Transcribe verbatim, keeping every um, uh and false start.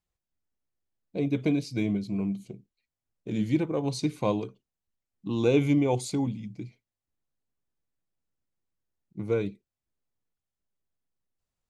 É Independence Day mesmo o nome do filme. Ele vira pra você e fala: leve-me ao seu líder. Véi,